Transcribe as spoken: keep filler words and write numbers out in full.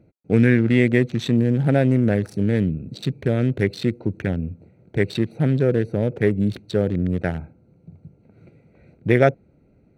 오늘 우리에게 주시는 하나님 말씀은 시편 백십구 편 백십삼 절에서 백이십 절입니다. 내가